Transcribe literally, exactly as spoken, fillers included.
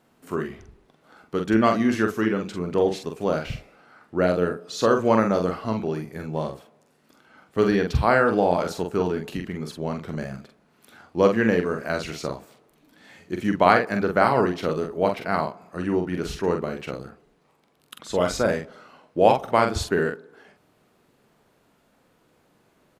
free. But do not use your freedom to indulge the flesh. Rather, serve one another humbly in love. For the entire law is fulfilled in keeping this one command: love your neighbor as yourself. If you bite and devour each other, watch out, or you will be destroyed by each other. So I say, walk by the Spirit,